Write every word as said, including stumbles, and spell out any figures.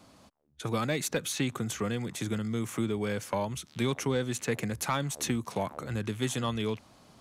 So I've got an eight step sequence running, which is going to move through the waveforms. The ultrawave is taking a times two clock, and the division on the ultrawave